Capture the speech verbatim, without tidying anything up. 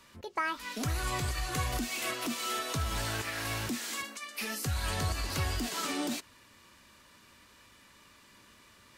Goodbye.